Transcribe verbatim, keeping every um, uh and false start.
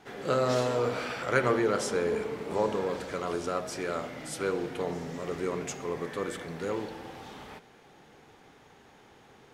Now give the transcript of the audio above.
E, renovira se vodovod, kanalizacija, sve u tom radioničko-laboratorijskom delu.